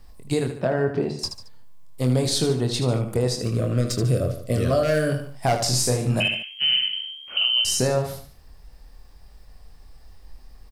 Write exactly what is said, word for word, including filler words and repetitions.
get a therapist, and make sure that you invest in your mental health and yeah. learn how to say no. Self.